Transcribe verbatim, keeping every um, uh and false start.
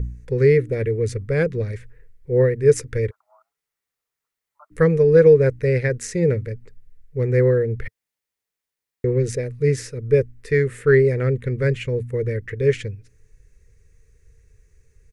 believed that it was a bad life or a dissipated one. From the little that they had seen of it when they were in Paris, it was at least a bit too free and unconventional for their traditions.